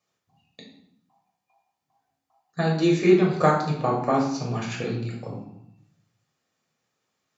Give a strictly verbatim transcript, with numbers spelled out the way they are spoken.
найди фильм как не попасться мошеннику.